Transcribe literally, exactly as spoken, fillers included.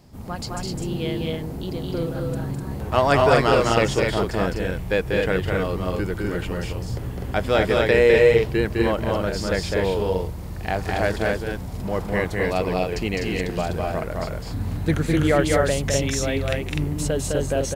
Watch T V and eating food all the time. I don't like I don't the like amount of sexual content, content that they try to promote through their commercials. I feel like I feel if like they didn't promote as much sexual advertisement, more parents will allow their teenagers to buy their products. The graffiti art Banksy like, like says says best.